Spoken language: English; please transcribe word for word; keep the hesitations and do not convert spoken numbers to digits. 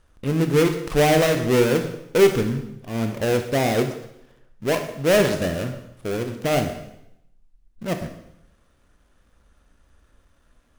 In the great twilight world, open on all sides, what was there for the silence? Nothing.